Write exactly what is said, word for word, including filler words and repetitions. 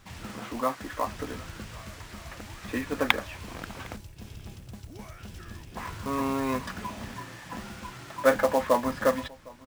Usługa FIFA, który chcieliśmy tak grać. Hmm. Perka poszła błyskawicznie.